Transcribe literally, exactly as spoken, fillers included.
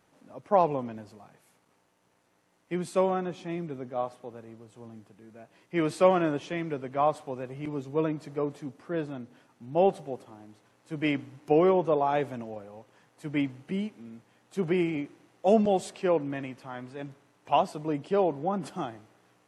a problem in his life. He was so unashamed of the gospel that he was willing to do that. He was so unashamed of the gospel that he was willing to go to prison multiple times, to be boiled alive in oil, to be beaten, to be almost killed many times, and possibly killed one time